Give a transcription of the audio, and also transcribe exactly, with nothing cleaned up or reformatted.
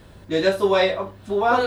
เดี๋ยวจะซวยฟูว่า